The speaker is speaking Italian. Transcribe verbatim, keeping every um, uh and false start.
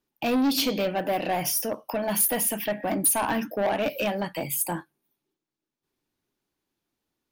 Egli cedeva del resto con la stessa frequenza al cuore e alla testa.